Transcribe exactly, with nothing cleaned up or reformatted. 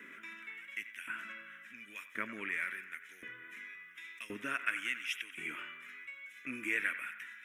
eta guakamolearen dako. Hau da haien historioa. Gera bat.